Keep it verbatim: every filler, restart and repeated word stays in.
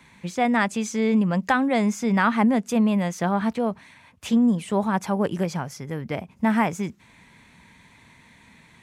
女生啊，其实你们刚认识，然后还没有见面的时候，他就听你说话超过一个小时，对不对？那他也是